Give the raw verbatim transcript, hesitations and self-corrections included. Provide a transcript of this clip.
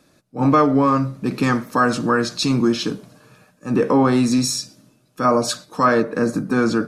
One by one, the campfires were extinguished, and the oasis fell as quiet as the desert.